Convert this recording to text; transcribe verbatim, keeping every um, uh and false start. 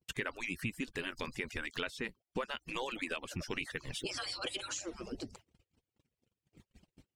que era muy difícil tener conciencia de clase, Juana no olvidaba sus orígenes.